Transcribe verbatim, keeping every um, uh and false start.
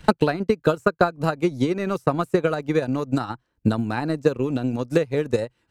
ಕ್ಲೈಂಟಿಗೆ ಕಳ್ಸಕ್ಕಾಗ್ದ ಹಾಗೆ ಏನೇನೋ ಸಮಸ್ಯೆಗಳಾಗಿವೆ ಅನ್ನೋದನ್ನ ನಮ್ಮ ಮ್ಯಾನೇಜರು ನಂಗೆ ಮೊದಲೇ ಹೇಳ್ದೆ